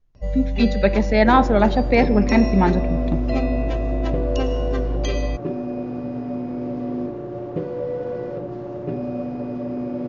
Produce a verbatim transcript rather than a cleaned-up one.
in ufficio, perché se no, se lo lascia aperto, quel cane ti mangia tutto.